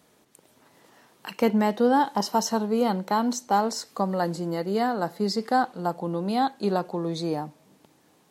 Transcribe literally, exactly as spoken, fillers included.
Aquest mètode es fa servir en camps tals com l'enginyeria, la física, l'economia i l'ecologia.